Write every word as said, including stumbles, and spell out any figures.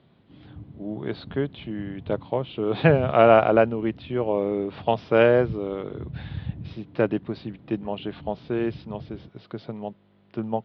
Ou est-ce que tu t'accroches euh, à la, à la nourriture euh, française euh, si tu as des possibilités de manger français, sinon c'est- est-ce que ça ne man- te manque